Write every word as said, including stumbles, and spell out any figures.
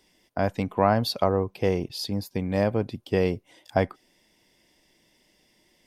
I think rhymes are okay, since they never decay. I